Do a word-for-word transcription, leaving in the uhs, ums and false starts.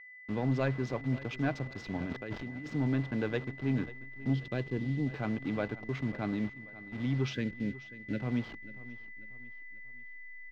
Und warum sage ich das auch nicht der schmerzhafteste Moment? Weil ich in diesem Moment, wenn der Wecker klingelt, nicht weiter liegen kann, mit ihm weiter kuscheln kann, ihm die Liebe schenken und einfach mich